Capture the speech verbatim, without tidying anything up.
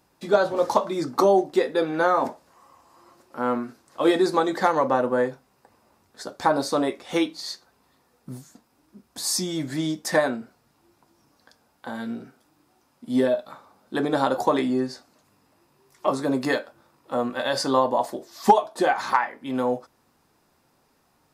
If you guys want to cop these, go get them now. Um, oh yeah, this is my new camera, by the way. It's a Panasonic H C V ten. And yeah, let me know how the quality is. I was gonna get um, an S L R, but I thought, fuck that hype, you know.